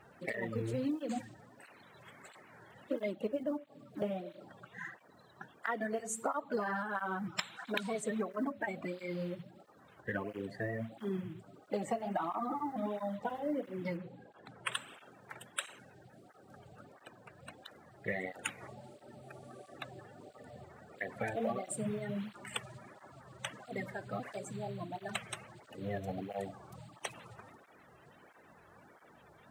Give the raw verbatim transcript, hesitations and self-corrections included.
Một cái chuyến gì đó. Cái này cái cái nút đèn idle stop là mình hay sử dụng cái nút này thì tự động dừng xe. Ừ. Đèn xanh đèn đỏ tới mình dừng. Kè đèn pha cái này đèn xi nhanh, đèn pha có đèn xi nhanh là mình đâu, xi nhanh là mình đây.